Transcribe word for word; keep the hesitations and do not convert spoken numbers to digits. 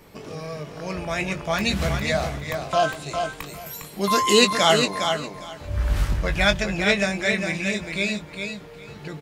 coal mine में पानी भर गया वो तो एक कारण पर जहाँ तक मुझे जानकारी मिली है कई